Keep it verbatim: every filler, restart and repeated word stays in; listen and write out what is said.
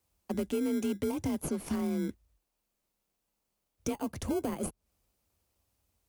beginnen die Blätter zu fallen. Der Oktober ist